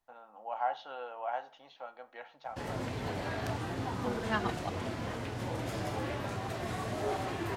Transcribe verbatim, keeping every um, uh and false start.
嗯，我还是我还是挺喜欢跟别人讲的。不太好了。